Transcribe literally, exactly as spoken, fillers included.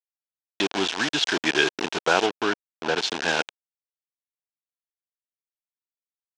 It was redistributed into Battleford, Medicine Hat,